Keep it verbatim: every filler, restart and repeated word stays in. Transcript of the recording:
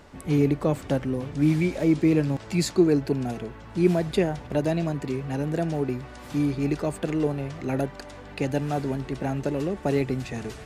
ఈ హెలికాప్టర్లో వీవీఐపీలను తీసుకువెళ్తున్నారు. ఈ మధ్య ప్రధాని మంత్రి నరేంద్ర మోడీ ఈ హెలికాప్టర్లోనే లడఖ్, కేదార్నాథ్ వంటి ప్రాంతాలలో పర్యటించారు.